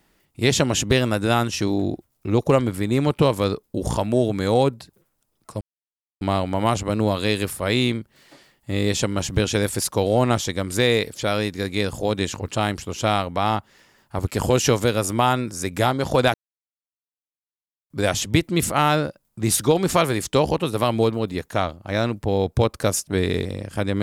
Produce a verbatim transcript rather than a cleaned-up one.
יש שם משבר נדל"ן שהוא, לא כולם מבינים אותו, אבל הוא חמור מאוד, כלומר, ממש בנו הרי רפאים, יש שם משבר של אפס קורונה, שגם זה אפשר להתגלגל חודש, חודשיים, שלושה, ארבעה, אבל ככל שעובר הזמן, זה גם יכול להשבית מפעל, לסגור מפעל ולפתוח אותו, זה דבר מאוד מאוד יקר. היה לנו פה פודקאסט באחד ימי